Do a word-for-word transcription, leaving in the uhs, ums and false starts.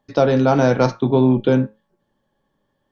lana erraztuko duten